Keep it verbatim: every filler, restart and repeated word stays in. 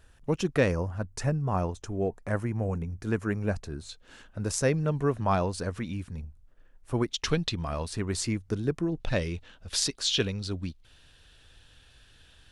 Roger Gale had ten miles to walk every morning delivering letters, and the same number of miles every evening, for which twenty miles he received the liberal pay of six shillings a week.